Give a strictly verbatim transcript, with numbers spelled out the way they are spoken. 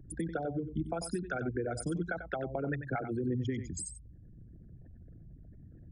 sustentável e facilitar a liberação de capital para mercados emergentes.